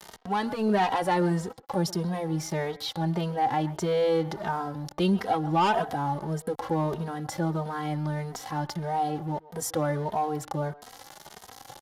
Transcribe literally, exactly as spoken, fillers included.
one thing that, as I was, of course, doing my research, one thing that I did um, think a lot about was the quote, you know, until the lion learns how to write, well, the story will always glor-